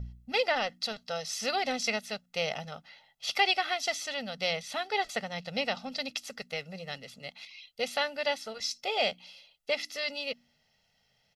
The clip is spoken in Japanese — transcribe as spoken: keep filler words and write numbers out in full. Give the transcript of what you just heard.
目がちょっとすごい乱視が強くて、あの、光が反射するので、サングラスがないと目が本当にきつくて無理なんですね。で、サングラスをして、で、普通に